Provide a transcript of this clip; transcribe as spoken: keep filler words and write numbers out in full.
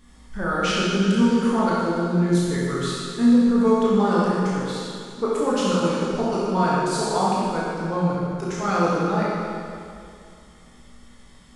Parrish had been duly chronicled in the newspapers, and had provoked a mild interest, but fortunately the public mind was so occupied at the moment with the trial of the night